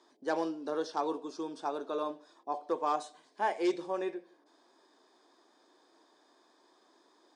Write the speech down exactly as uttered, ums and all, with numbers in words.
যেমন ধরো সাগর কুসুম, সাগর কলম, অক্টোপাস, হ্যাঁ এই ধরনের